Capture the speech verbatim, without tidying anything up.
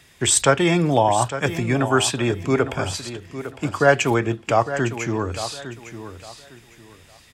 After studying law studying at the University of Budapest, Budapest, he graduated Doctor Juris.